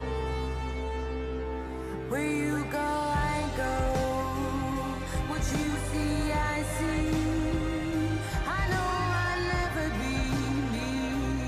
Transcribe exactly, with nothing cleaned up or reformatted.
Where you go, I go. What you see, I see.